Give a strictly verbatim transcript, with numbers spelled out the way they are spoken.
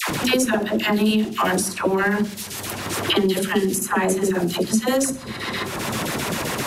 These up at any art store in different sizes and thicknesses.